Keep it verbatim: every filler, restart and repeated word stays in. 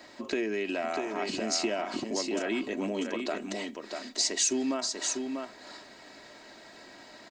de la agencia Wacurarí es muy importante. Se suma, se suma